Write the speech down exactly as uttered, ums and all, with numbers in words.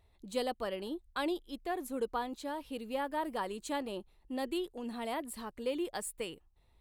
जलपर्णी आणि इतर झुडपांच्या हिरव्यागार गालिच्याने नदी उन्हाळ्यात झाकलेली असते.